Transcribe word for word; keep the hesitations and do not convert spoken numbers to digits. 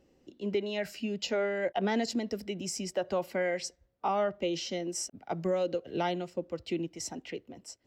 in the near future, a management of the disease that offers our patients a broad line of opportunities and treatments.